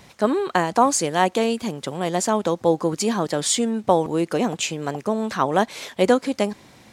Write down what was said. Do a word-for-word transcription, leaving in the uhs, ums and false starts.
咁誒、呃、當時咧，基廷總理咧收到報告之後，就宣布會舉行全民公投咧，嚟到決定